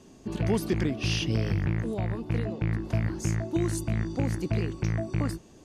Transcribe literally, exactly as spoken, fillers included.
Pusti priču. U ovom trenutku. Pusti, pusti priču. Pusti.